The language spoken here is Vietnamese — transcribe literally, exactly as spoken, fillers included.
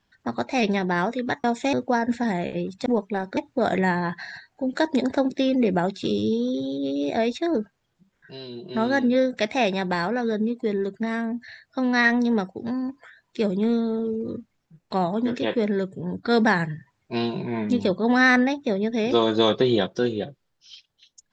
Và có thẻ nhà báo thì bắt cho phép cơ quan phải bắt buộc là cách gọi là cung cấp những thông tin để báo chí ấy chứ. Ừ, Nó gần ừ. như cái thẻ nhà báo là gần như quyền lực ngang, không ngang nhưng mà cũng kiểu như có những cái quyền lực cơ bản Ừ, như ừ. kiểu công an đấy, kiểu như thế. Rồi rồi tôi hiểu tôi hiểu.